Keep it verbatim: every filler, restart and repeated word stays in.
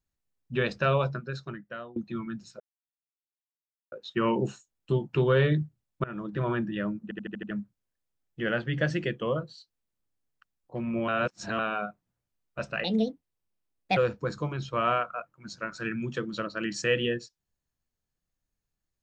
Yo he estado bastante desconectado últimamente, ¿sabes? Yo uf, tu- tuve, bueno, no últimamente, ya un ya- ya- ya tiempo. Yo las vi casi que todas, como hasta, hasta Endgame. Pero después comenzó a, a- comenzaron a salir muchas, comenzaron a salir series.